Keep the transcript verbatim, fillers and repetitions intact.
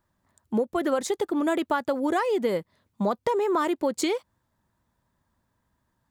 முப்பது வருஷத்துக்கு முன்னாடி பார்த்த ஊரா இது? மொத்தமே மாறிப் போச்சு!